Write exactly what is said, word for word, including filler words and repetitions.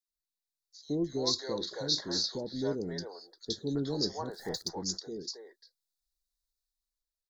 Four Girl Scout countries, South Midlands, but only one is hotspot within the state.